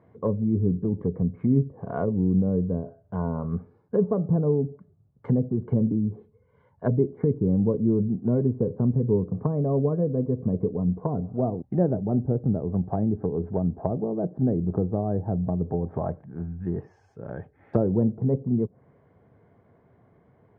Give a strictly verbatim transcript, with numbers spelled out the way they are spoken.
of you who built a computer will know that um, the front panel connectors can be a bit tricky, and what you would notice that some people will complain, oh, why don't they just make it one plug? Well, you know that one person that will complain if it was one plug? Well, that's me, because I have motherboards like this. So, so when connecting your